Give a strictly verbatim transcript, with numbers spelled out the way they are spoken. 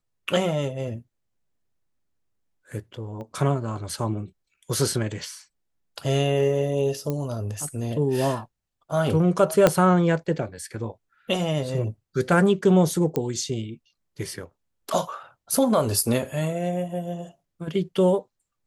ええええええ。えっと、カナダのサーモン、おすすめです。へえ、そうなんであすね。とは、はい。とんかつ屋さんやってたんですけど、ええそのええ。豚肉もすごく美味しいですよ。あ、そうなんですね。へえ。割と